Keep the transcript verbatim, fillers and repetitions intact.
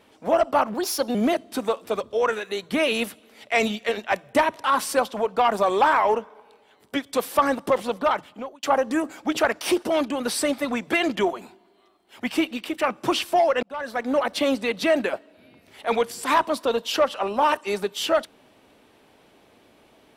What about we submit to the, to the order that they gave and, and adapt ourselves to what God has allowed to find the purpose of God? You know what we try to do? We try to keep on doing the same thing we've been doing. We keep, you keep trying to push forward, and God is like, no, I changed the agenda. And what happens to the church a lot is the church